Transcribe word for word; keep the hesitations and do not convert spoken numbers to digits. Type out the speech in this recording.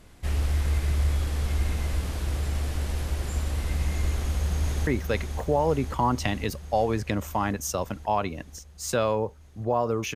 Like, quality content is always going to find itself an audience. So while the